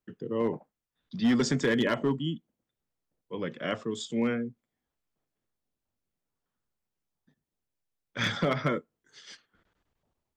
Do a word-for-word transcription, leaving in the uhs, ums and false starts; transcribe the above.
Check that out. Do you listen to any Afrobeat or like Afro swing?